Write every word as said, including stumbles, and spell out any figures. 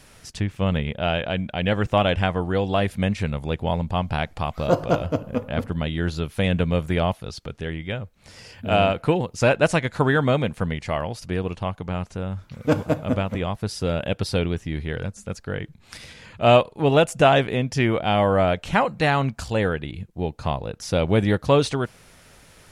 It's too funny. I, I I never thought I'd have a real-life mention of Lake Wallenpaupack pop up uh, after my years of fandom of The Office, but there you go. Yeah. Uh, cool. So that, that's like a career moment for me, Charles, to be able to talk about uh, about The Office uh, episode with you here. That's that's great. Uh, well, let's dive into our uh, countdown clarity, we'll call it. So whether you're close to... Re-